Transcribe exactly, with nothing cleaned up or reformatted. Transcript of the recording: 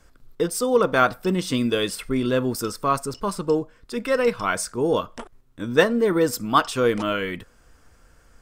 It's all about finishing those three levels as fast as possible to get a high score. Then there is Macho Mode.